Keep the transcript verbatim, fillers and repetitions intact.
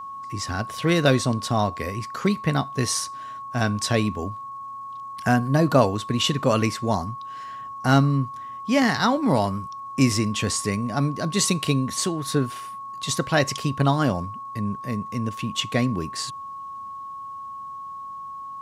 he's had. Three of those on target. He's creeping up this um, table. Um, no goals, but he should have got at least one. Um, yeah, Almiron is interesting. I'm, I'm just thinking sort of just a player to keep an eye on in, in, in the future game weeks.